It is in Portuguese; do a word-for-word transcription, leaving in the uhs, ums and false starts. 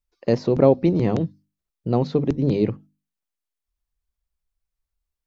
É sobre a opinião, não sobre dinheiro.